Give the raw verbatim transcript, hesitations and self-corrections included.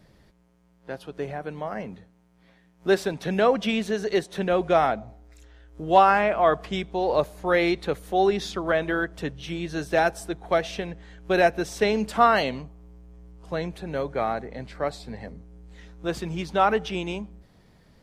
That's what they have in mind. Listen, to know Jesus is to know God. Why are people afraid to fully surrender to Jesus? That's the question. But at the same time, claim to know God and trust in Him. Listen, He's not a genie.